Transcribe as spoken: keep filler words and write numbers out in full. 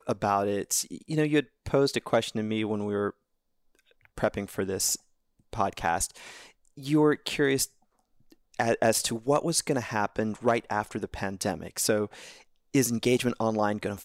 about it. You know, you had posed a question to me when we were prepping for this podcast. You were curious as, as to what was going to happen right after the pandemic. So is engagement online going to